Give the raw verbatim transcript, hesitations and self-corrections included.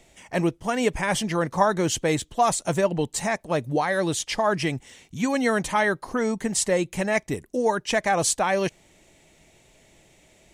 And with plenty of passenger and cargo space, plus available tech like wireless charging, you and your entire crew can stay connected. Or check out a stylish